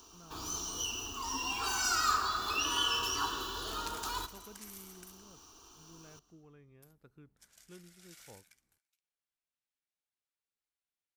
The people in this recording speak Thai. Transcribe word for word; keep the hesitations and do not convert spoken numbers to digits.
เขาก็ดีแบบดูแลกูอะไรอย่างเงี้ยแต่คือเรื่องนี้ก็เลยขอ